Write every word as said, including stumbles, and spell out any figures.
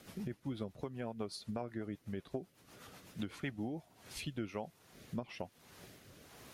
épouse en premières noces Marguerite Métraux, de Fribourg, fille de Jean, marchand.